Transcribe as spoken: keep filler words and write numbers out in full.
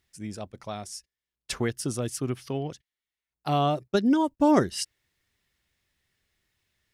these upper class twits, as I sort of thought, uh, but not both.